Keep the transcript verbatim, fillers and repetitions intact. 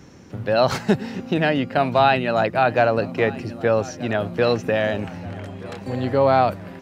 Bill, you know, you come by and you're like, oh, I gotta look good because Bill's, you know, Bill's there. And when you go out